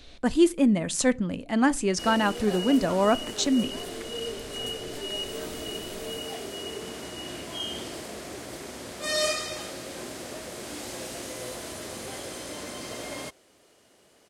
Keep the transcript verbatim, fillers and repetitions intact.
But he's in there, certainly, unless he has gone out through the window or up the chimney.